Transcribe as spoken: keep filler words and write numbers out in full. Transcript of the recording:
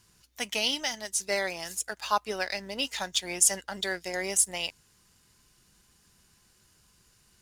The game and its variants are popular in many countries and under various names.